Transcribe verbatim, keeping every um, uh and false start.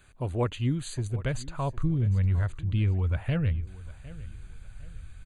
Of what use is the best harpoon when you have to deal with a herring?